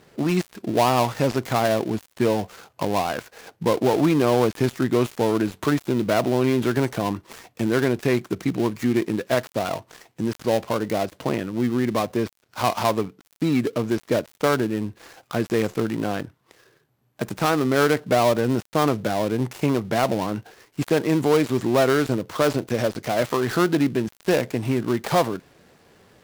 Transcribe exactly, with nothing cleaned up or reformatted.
least while Hezekiah was still alive. But what we know as history goes forward is pretty soon the Babylonians are going to come, and they're going to take the people of Judah into exile. And this is all part of God's plan. And we read about this, how, how the seed of this got started in Isaiah thirty-nine. At the time of Merodach-Baladan, the son of Baladan, king of Babylon, he sent envoys with letters and a present to Hezekiah, for he heard that he'd been sick and he had recovered.